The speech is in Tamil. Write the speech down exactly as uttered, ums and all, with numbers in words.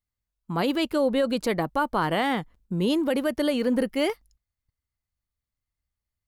மை வைக்க உபயோகிச்ச டப்பா பாரேன், மீன் வடிவத்துல இருந்திருக்கு.